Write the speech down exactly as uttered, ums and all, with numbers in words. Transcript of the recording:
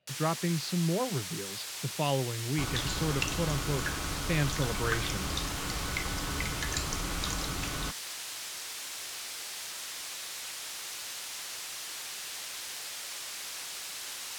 dropping some more reveals the following week as a sort of quote-unquote fan celebration.